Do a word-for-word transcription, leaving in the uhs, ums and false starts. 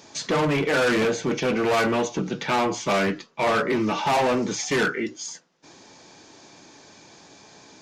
Stony areas which underlie most of the town site are in the Holland series.